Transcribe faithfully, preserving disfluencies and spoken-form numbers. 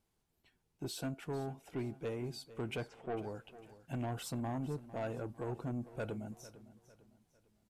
The central three bays project forward and are surmounted by a broken pediment.